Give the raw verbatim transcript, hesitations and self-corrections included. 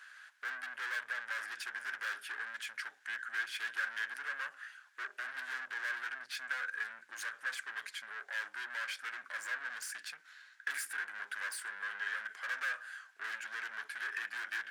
on bin dolardan vazgeçebilir belki. Onun için çok büyük bir şey gelmeyebilir ama o on milyon dolarların içinden uzaklaşmamak için, o aldığı maaşların azalmaması için ekstra bir motivasyonla oynuyor. Yani para da oyuncuları motive ediyor diye